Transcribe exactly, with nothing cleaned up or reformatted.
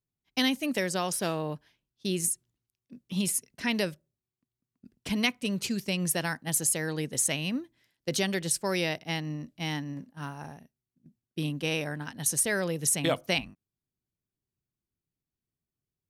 And I think there's also, he's he's kind of connecting two things that aren't necessarily the same. The gender dysphoria and and uh, being gay are not necessarily the same yep. thing.